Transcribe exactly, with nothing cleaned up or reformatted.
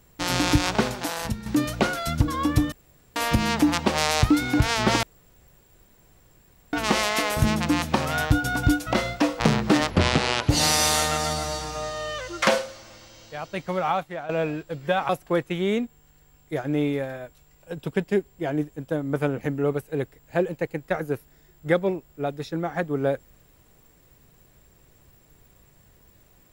يعطيكم العافيه على الابداع الكويتيين. يعني انتم كنتوا يعني انت مثلا الحين لو بسالك هل انت كنت تعزف قبل لا تدش المعهد ولا